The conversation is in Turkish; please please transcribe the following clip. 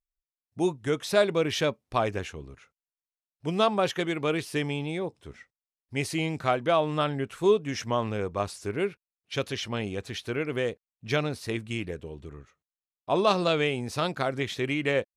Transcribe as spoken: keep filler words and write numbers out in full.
Bu göksel barışa paydaş olur. Bundan başka bir barış zemini yoktur. Mesih'in kalbe alınan lütfu düşmanlığı bastırır, çatışmayı yatıştırır ve canı sevgiyle doldurur. Allah'la ve insan kardeşleriyle